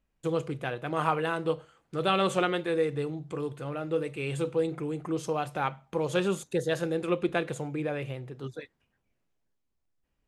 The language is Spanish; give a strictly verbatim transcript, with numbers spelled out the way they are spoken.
un hospital. Estamos hablando, no estamos hablando solamente de, de un producto, estamos hablando de que eso puede incluir incluso hasta procesos que se hacen dentro del hospital que son vida de gente. Entonces,